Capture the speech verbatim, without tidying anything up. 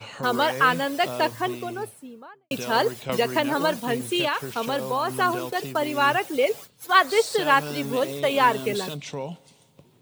हमर hooray आनंदक uh, तखन कोनो the सीमा नहीं Dell छल Recovery जखन हमर Network and भनसिया kept her हमर show boss uh on Dell हुनकर T V परिवारक लेल स्वादिष्ट रात्रि भोज seven तैयार a m केलक। Central.